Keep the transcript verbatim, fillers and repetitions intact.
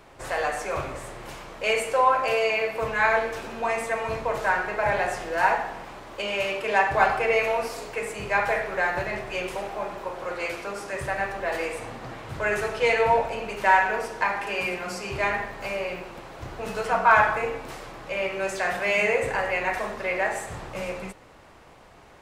Instalaciones. Esto eh, fue una muestra muy importante para la ciudad, eh, que la cual queremos que siga perdurando en el tiempo con, con proyectos de esta naturaleza. Por eso quiero invitarlos a que nos sigan eh, puntos aparte en nuestras redes, Adriana Contreras. Eh,